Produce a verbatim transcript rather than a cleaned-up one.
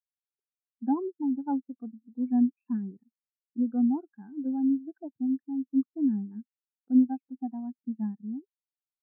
Dom znajdował się pod wzgórzem Shire. Jego norka była niezwykle piękna i funkcjonalna, ponieważ posiadała spiżarnię,